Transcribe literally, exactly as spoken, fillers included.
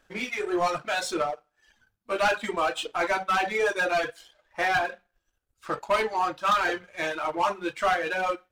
immediately want to mess it up, but not too much. I got an idea that I've had for quite a long time, and I wanted to try it out.